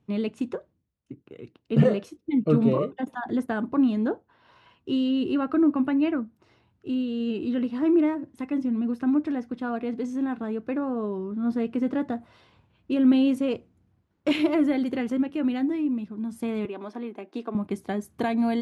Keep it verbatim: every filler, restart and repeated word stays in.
En el Éxito, en el Éxito, en el Jumbo, Okey. la esta la estaban poniendo, y iba con un compañero, y y yo le dije: "Ay, mira, esa canción me gusta mucho, la he escuchado varias veces en la radio, pero no sé de qué se trata". Y él me dice, o sea, literal, se me quedó mirando y me dijo: "No sé, deberíamos salir de aquí, como que está extraño el"